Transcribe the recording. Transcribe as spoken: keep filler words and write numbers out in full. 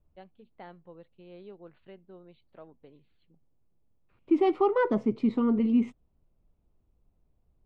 E anche il tempo, perché io col freddo mi ci trovo benissimo. Ti sei informata se ci sono degli